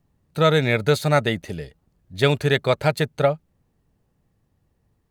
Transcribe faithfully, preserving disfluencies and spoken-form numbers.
ତ୍ରରେ ନିର୍ଦ୍ଦେଶନା ଦେଇଥିଲେ, ଯେଉଁଥିରେ କଥାଚିତ୍ର